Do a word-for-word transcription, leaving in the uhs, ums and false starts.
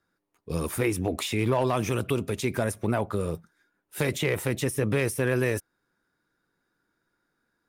uh, Facebook și îi luau la înjurături pe cei care spuneau că F C, F C S B, S R L